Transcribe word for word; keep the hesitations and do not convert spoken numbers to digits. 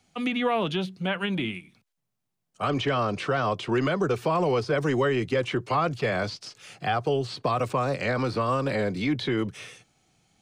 I'm meteorologist Matt Rindy. I'm John Trout. Remember to follow us everywhere you get your podcasts, Apple, Spotify, Amazon, and YouTube.